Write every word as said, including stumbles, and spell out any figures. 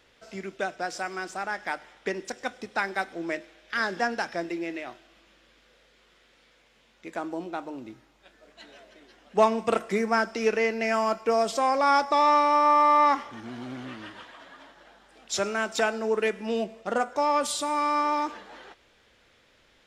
dirubah bahasa masyarakat ben cekep ditangkap umet. Andang tak ganti ngene kok. Di kampung-kampung ndi? Wong pergi watirene ada salat. Hmm. Senajan uripmu rekoso.